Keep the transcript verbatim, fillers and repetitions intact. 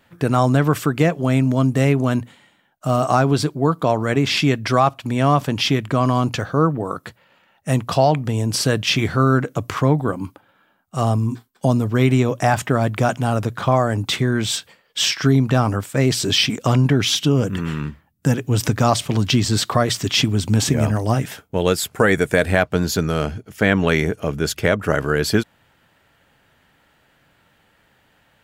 And I'll never forget, Wayne, one day when uh, I was at work already, she had dropped me off and she had gone on to her work and called me and said she heard a program um, on the radio after I'd gotten out of the car, and tears streamed down her face as she understood mm. that it was the gospel of Jesus Christ that she was missing yeah. in her life. Well, let's pray that that happens in the family of this cab driver as his